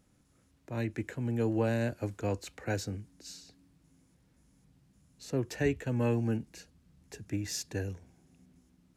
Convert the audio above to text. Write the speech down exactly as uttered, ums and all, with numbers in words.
by becoming aware of God's presence. So take a moment to be still.